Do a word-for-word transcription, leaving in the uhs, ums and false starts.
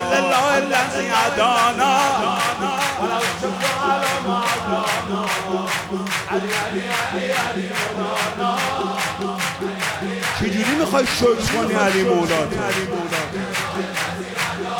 الله الذي هدانا ولو شكر على ما هدانا علي علي علي علي مولانا چجوری میخوای شکر کنی علی مولانا؟